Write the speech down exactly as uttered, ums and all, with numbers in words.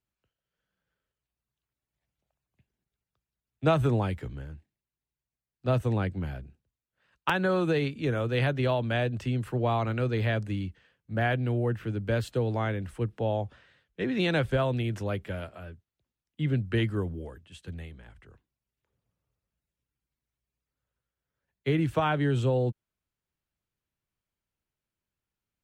Nothing like him, man. Nothing like Madden. I know they, you know, they had the all Madden team for a while, and I know they have the Madden Award for the best O-line in football. Maybe the N F L needs like a, a even bigger award just to name after him. eighty-five years old.